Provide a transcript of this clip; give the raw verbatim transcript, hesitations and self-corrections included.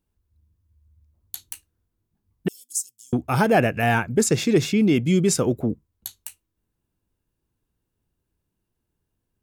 Ɗaya bisa biyu a haɗa da ɗaya bisa shida shi ne biyu bisa uku.